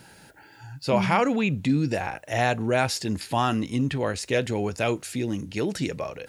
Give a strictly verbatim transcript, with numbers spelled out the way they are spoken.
So mm-hmm. how do we do that? Add rest and fun into our schedule without feeling guilty about it?